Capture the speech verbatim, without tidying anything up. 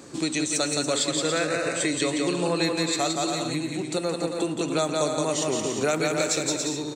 স্থানীয় বাসিন্দারা সেই জঙ্গলমহলের শালবনী ভীমপুর থানার প্রত্যন্ত গ্রাম পদ্মাসর গ্রামের কাছে